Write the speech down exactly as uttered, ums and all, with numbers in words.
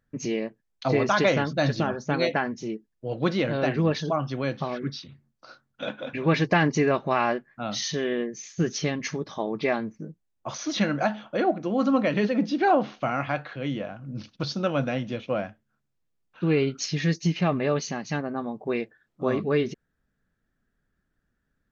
季，啊，我大概也是淡季，这算是三个淡季。我估计也是淡季，呃、如果是旺季我也出不起。如果是淡季的话，嗯、是四千出头这样子。哦，四千人民币，哎哎，我我怎么感觉这个机票反而还可以啊，不是那么难以接受哎。对，其实机票没有想象的那么贵，我、嗯、我已经。